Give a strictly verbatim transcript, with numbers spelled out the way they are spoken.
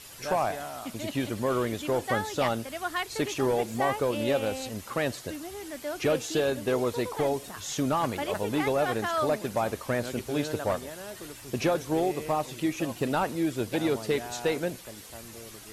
trial. He's accused of murdering his girlfriend's son, six-year-old Marco Nieves, in Cranston. Judge said there was a, quote, tsunami of illegal evidence collected by the Cranston Police Department. The judge ruled the prosecution cannot use a videotaped statement